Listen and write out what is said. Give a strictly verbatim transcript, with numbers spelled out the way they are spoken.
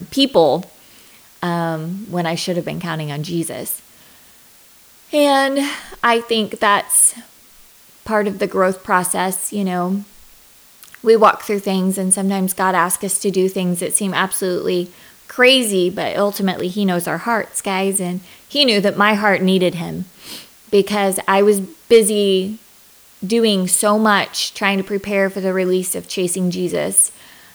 people um, when I should have been counting on Jesus. And I think that's part of the growth process. You know, we walk through things, and sometimes God asks us to do things that seem absolutely crazy, but ultimately He knows our hearts, guys. And He knew that my heart needed Him, because I was busy doing so much trying to prepare for the release of Chasing Jesus